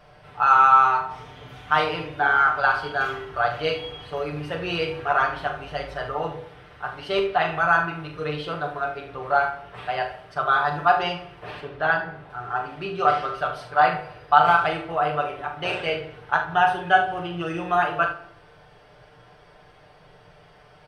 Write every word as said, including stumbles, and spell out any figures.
uh, high-end na klase ng project. So, ibig sabihin, marami siyang design sa loob. At the same time, maraming decoration ng mga pintura. Kaya samahan nyo kami, sundan ang aming video at mag-subscribe para kayo po ay maging updated at masundan po ninyo yung mga iba't